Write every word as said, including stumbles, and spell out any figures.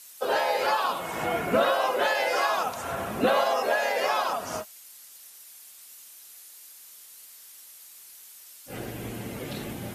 Layoffs! No layoffs! No layoffs!